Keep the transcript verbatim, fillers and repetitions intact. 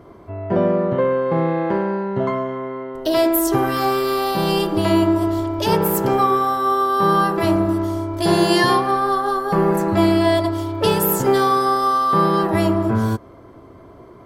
It's raining, it's pouring, the old man is snoring.